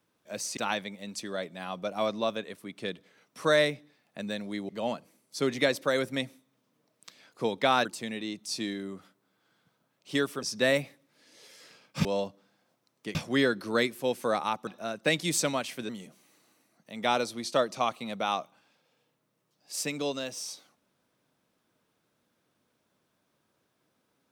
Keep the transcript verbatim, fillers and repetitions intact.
us diving into right now, but I would love it if we could pray and then we will go on. So would you guys pray with me? Cool. God, opportunity to hear from us today. Well, we are grateful for our opportunity. Uh, thank you so much for the you. And God, as we start talking about singleness,